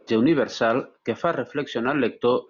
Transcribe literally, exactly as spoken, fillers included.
universal que fa reflexionar el lector